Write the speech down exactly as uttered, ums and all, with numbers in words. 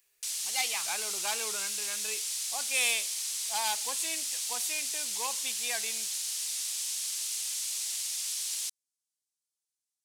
மஜாயா. காலை விடு காலை விடு. நன்றி நன்றி. ஓகே, கொஸ்டின் கொஸ்டின் டு கோபிக்கு அப்படின்னு